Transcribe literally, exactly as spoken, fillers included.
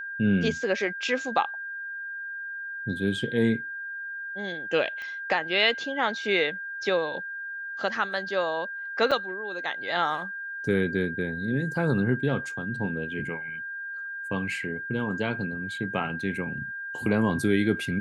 第嗯，四个是支付宝。我觉得是 A。嗯，对，感觉听上去就和他们就格格不入的感觉啊。对对对，因为它可能是比较传统的这种方式，互联网加可能是把这种互联网作为一个平